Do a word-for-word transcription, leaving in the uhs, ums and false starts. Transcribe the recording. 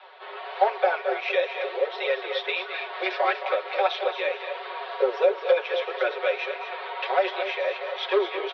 On Bamboo Shed, towards the end of Steam, we find Club Castle again. Although purchased with reservation, Tyseley Shed still used